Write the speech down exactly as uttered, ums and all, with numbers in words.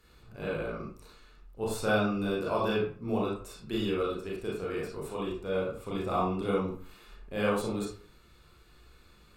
Eh, och sen, ja, det målet blir ju väldigt viktigt för V S K att få lite, få lite andrum. Eh, och som du